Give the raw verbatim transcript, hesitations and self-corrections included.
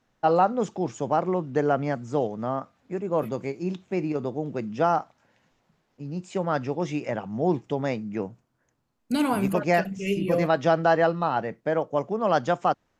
dall'anno scorso, parlo della mia zona, io ricordo che il periodo comunque già inizio maggio così era molto meglio. No, no, Non dico infatti che anche si io. poteva già andare al mare, però qualcuno l'ha già fatto.